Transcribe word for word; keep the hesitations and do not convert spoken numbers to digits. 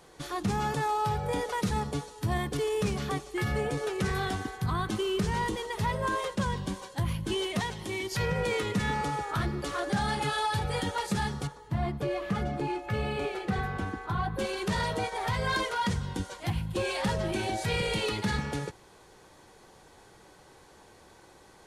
حضارات البشر هاتي حتى فينا أعطينا من هالعبر احكي ابكي جينا عن حضارات البشر هاتي حتى فينا أعطينا من هالعبر احكي ابكي جينا.